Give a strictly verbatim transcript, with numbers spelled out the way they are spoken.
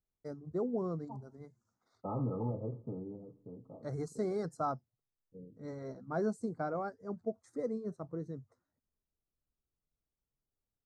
É, não deu um ano ainda, né? Ah, não, é recém, é recém, É cara. recente, sabe? É. É, mas assim, cara, é é um pouco diferente, sabe? Por exemplo,